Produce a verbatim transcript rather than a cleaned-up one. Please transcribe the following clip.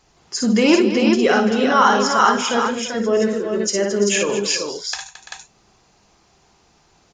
Zudem dient die Arena als Veranstaltungsgebäude für Konzerte und Shows.